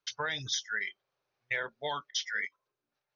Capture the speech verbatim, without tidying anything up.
Spring Street, near Bourke Street.